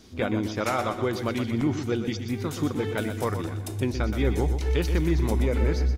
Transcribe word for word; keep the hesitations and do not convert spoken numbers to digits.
que anunciará a la juez Marilyn Uff del Distrito Sur de California, en San Diego, este mismo viernes,